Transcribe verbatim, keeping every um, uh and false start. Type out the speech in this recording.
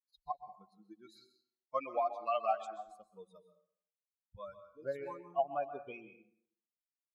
it's pop flicks. They're just fun to watch. A lot of action, a lot of stuff blows up. But this Very, one, all Michael Bay.